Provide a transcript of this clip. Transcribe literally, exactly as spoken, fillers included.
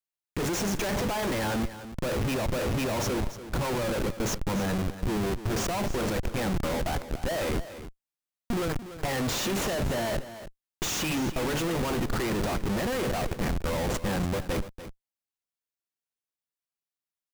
because this is directed by a man, but he but he also co-wrote it with this woman who herself was a cam girl back in the day. And she said that she originally wanted to create a documentary about cam girls and what they